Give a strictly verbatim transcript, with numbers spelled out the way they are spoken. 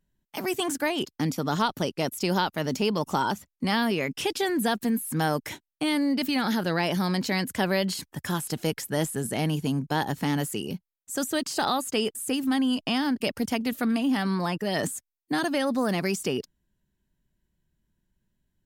Everything's great until the hot plate gets too hot for the tablecloth. Now your kitchen's up in smoke. And if you don't have the right home insurance coverage, the cost to fix this is anything but a fantasy. So switch to Allstate, save money, and get protected from mayhem like this. Not available in every state.